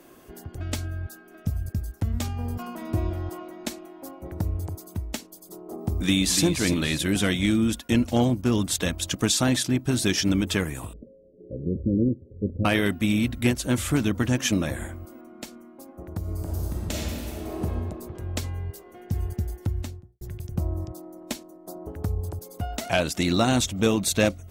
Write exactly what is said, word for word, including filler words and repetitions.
These sintering lasers are used in all build steps to precisely position the material. Additionally, the tire bead gets a further protection layer. As the last build step,